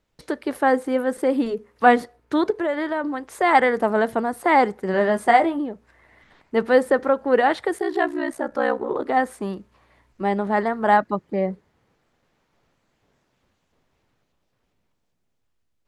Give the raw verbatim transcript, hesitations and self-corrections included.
Tudo que fazia você rir. Mas tudo pra ele era muito sério, ele tava levando a sério, entendeu? Ele era serinho. Depois você procura, eu acho que você já viu esse ator em algum lugar assim. Mas não vai lembrar porque.